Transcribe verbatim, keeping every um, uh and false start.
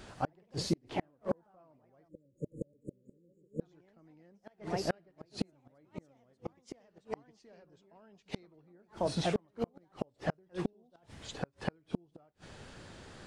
I get to see the camera profile, my wife are coming in, and I get to see them right here. You can see I have this, you can see I have this orange cable here. This is from a company called Tether Tools. Tether Tools.